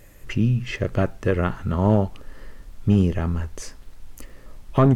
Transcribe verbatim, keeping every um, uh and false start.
پیش قد رعنا می رمد. آن